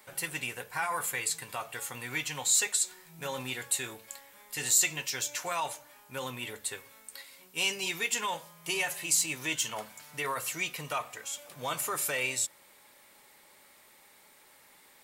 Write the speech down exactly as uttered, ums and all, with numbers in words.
activity that power phase conductor from the original six millimeter tube to the Signature's twelve millimeter tube. In the original D F P C original, there are three conductors, one for phase,